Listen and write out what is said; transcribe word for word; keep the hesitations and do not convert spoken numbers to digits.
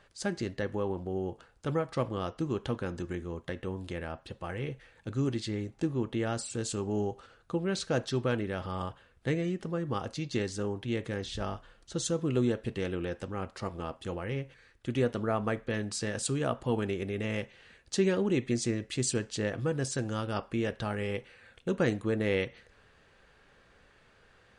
Sanction type well more, the Rat Trummer, to go talk and the Rigo, I don't get up, Japare, a good D J, to go the stress over, Congress got Jobanida, Nanga eat my ma, G J zone, dear Gansha, so serve Loya Petelo let the Rat Trummer, Piovare, to the Atamra Mike Ben says, so we are poweny in in air. Chiga Uri pins in Piswet, Manasangaga, Piatare, Lupa in Gwene.